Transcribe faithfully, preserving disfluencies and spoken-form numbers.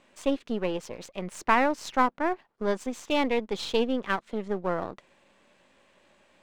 safety razors, and Spiral Stropper, Leslie Standard, the shaving outfit of the world.